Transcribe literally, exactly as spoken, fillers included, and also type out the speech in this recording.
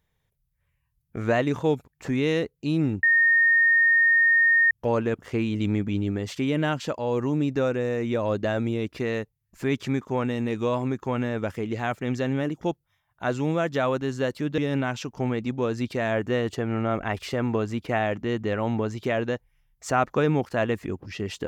ولی خب توی این قالب خیلی میبینیمش که یه نقش آرومی داره، یه آدمیه که فکر میکنه، نگاه میکنه و خیلی حرف نمیزنه. ولی خب از اون ور جواد عزتی رو یه نقش کمدی بازی کرده، چه میدونم اکشن بازی کرده، درام بازی کرده، سبکای مختلفی رو پوشش داره.